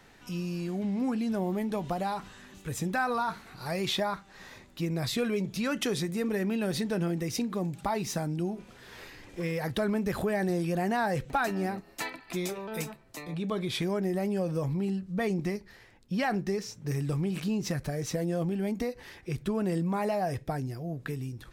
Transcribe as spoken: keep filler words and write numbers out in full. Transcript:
Y un muy lindo momento para presentarla a ella, quien nació el veintiocho de septiembre de mil novecientos noventa y cinco en Paysandú. Eh, actualmente juega en el Granada de España, que, eh, equipo al que llegó en el año dos mil veinte. Y antes, desde el dos mil quince hasta ese año dos mil veinte, estuvo en el Málaga de España. Uh, qué lindo.